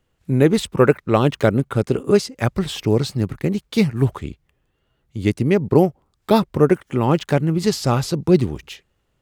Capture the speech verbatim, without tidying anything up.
نٔوس product launch کرنہٕ خٲطرٕ ٲسۍ ایپل سٹورس نیبرٕ کنہ کینٛہہ لوٗکھ ییٚتہ مےٚ برٛونٛہہ کانٛہہ پروڈکٹ لانچ کرنہٕ وز ساسہٕ بٔدۍ وُچھ۔